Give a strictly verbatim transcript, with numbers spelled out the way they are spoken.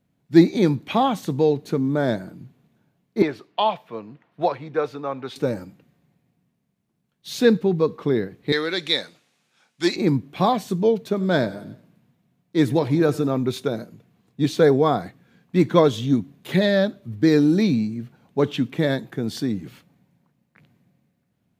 The impossible to man is often what he doesn't understand. Simple but clear. Hear it again. The impossible to man is what he doesn't understand. You say, why? Because you can't believe what you can't conceive.